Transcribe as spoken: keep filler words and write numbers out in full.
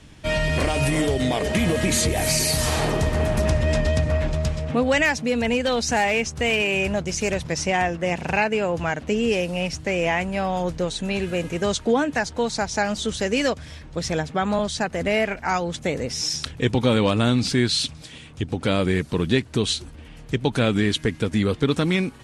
Radio Martí Noticias. Muy buenas, bienvenidos a este noticiero especial de Radio Martí en este año dos mil veintidós. ¿Cuántas cosas han sucedido? Pues se las vamos a tener a ustedes. Época de balances, época de proyectos, época de expectativas, pero también